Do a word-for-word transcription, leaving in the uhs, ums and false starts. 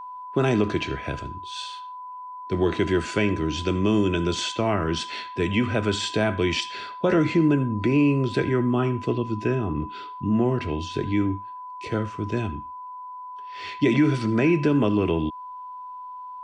When I look at your heavens, the work of your fingers, the moon and the stars that you have established, what are human beings that you're mindful of them, mortals that you care for them? Yet you have made them a little